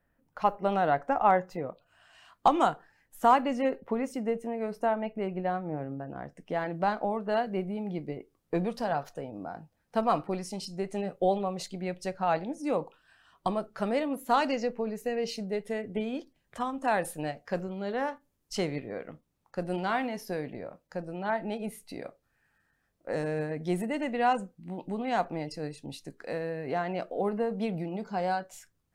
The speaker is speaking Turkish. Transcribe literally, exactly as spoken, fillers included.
katlanarak da artıyor. Ama sadece polis şiddetini göstermekle ilgilenmiyorum ben artık. Yani ben orada dediğim gibi öbür taraftayım ben. Tamam, polisin şiddetini olmamış gibi yapacak halimiz yok. Ama kameramı sadece polise ve şiddete değil, tam tersine kadınlara çeviriyorum. Kadınlar ne söylüyor? Kadınlar ne istiyor? Ee, Gezi'de de biraz bu, bunu yapmaya çalışmıştık. Ee, yani orada bir günlük hayat